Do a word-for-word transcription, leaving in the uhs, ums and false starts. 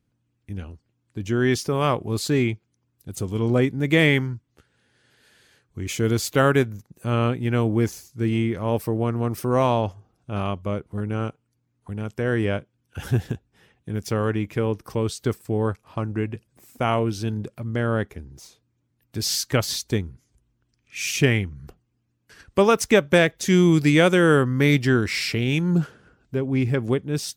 you know, the jury is still out. We'll see. It's a little late in the game. We should have started, uh, you know, with the all for one, one for all, uh, but we're not. We're not there yet, and it's already killed close to four hundred thousand Americans. Disgusting. Shame. But let's get back to the other major shame that we have witnessed